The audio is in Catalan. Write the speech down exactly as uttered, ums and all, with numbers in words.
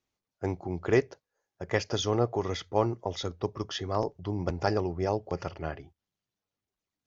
En concret, aquesta zona correspon al sector proximal d'un ventall al·luvial quaternari.